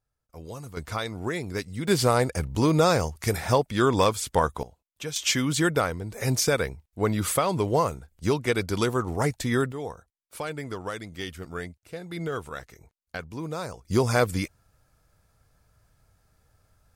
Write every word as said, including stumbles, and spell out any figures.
A one-of-a-kind ring that you design at Blue Nile can help your love sparkle. Just choose your diamond and setting. When you found the one, you'll get it delivered right to your door. Finding the right engagement ring can be nerve-wracking. At Blue Nile, you'll have the